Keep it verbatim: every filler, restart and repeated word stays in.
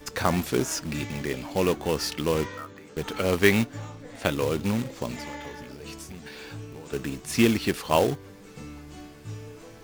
Kampfes gegen den Holocaust-Leugner David Irving, Verleugnung von zweitausendsechzehn, wurde die zierliche Frau